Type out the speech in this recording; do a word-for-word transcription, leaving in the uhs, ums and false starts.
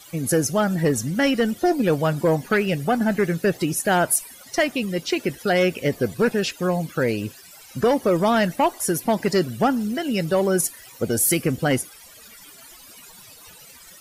has won his maiden Formula One Grand Prix in one hundred fifty starts, taking the checkered flag at the British Grand Prix. Golfer Ryan Fox has pocketed one million dollars with a second place